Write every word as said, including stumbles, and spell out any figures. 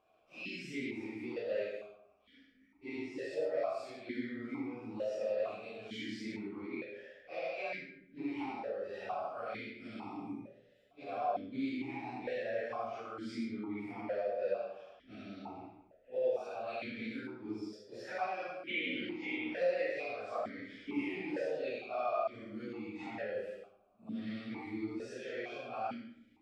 easy to feel like it's just a house you would less than an juicy degree. And we have there to help, right? Um, you know, we had a controversy where we found out that um, well, like Baker was, was kind of being routine. And then it's not sorry. He didn't only uh, really kind of review the situation. Um,